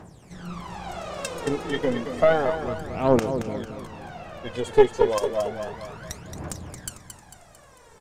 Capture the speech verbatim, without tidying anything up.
You can fire it without it. It just takes a lot longer.